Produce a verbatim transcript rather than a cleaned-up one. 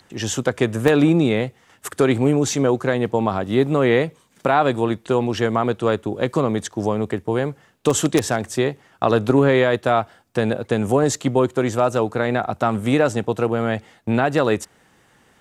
že sú také dve línie, v ktorých my musíme Ukrajine pomáhať. Jedno je, práve kvôli tomu, že máme tu aj tú ekonomickú vojnu, keď poviem, to sú tie sankcie, ale druhé je aj tá, ten, ten vojenský boj, ktorý zvádza Ukrajina a tam výrazne potrebujeme naďalej